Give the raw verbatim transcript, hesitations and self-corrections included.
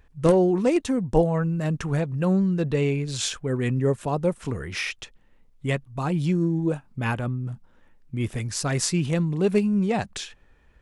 though later born than to have known the days wherein your father flourished, yet by you, madam, methinks I see him living yet.